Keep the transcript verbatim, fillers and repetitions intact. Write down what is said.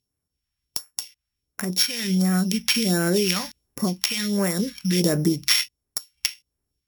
Acel nyargi tye aryo pok ki angwen bedo abic